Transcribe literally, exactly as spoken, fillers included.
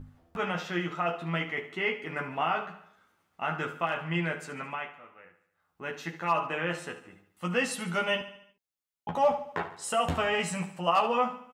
I'm gonna show you how to make a cake in a mug under five minutes in the microwave. Let's check out the recipe. For this we're gonna need cocoa, self-raising flour,